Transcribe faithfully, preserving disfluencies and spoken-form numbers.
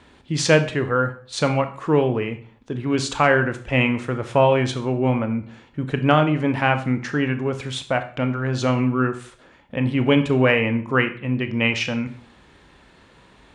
He said to her, somewhat cruelly, that he was tired of paying for the follies of a woman who could not even have him treated with respect under his own roof, and he went away in great indignation.